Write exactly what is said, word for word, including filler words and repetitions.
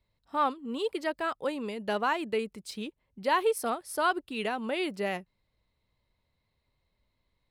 हम नीक जकाँ ओहिमे दवाइ दैत छी जाहिसँ सब कीड़ा मरि जाय।